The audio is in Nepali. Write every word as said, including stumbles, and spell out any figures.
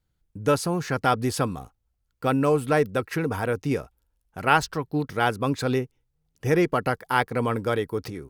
दसौँ शताब्दीसम्म कन्नौजलाई दक्षिण भारतीय राष्ट्रकुट राजवंशले धेरै पटक आक्रमण गरेको थियो।